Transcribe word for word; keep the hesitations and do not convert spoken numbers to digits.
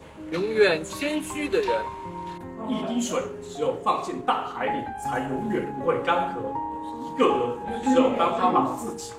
永远谦虚的人。一滴水只有放进大海里，才永远不会干涸；一个人只有当他把自己